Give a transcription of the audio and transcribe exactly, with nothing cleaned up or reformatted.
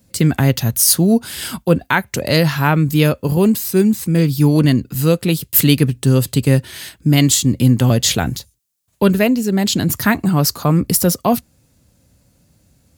dem Alter zu und aktuell haben wir rund fünf Millionen wirklich pflegebedürftige Menschen in Deutschland. Und wenn diese Menschen ins Krankenhaus kommen, ist das oft